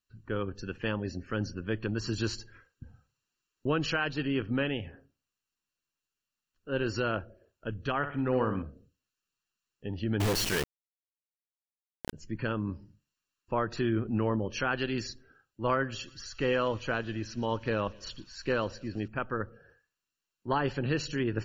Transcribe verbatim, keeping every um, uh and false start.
go to the families and friends of the victim. This is just one tragedy of many that is a, a dark norm in human history. It's become far too normal. Tragedies, large scale, tragedies, small scale, scale, excuse me, pepper life and history. The